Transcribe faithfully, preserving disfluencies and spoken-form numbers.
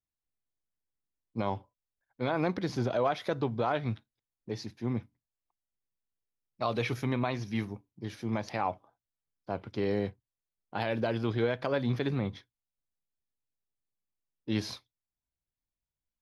Não. Não, nem precisa. Eu acho que a dublagem desse filme, ela deixa o filme mais vivo, deixa o filme mais real, sabe? Porque a realidade do Rio é aquela ali, infelizmente. Isso.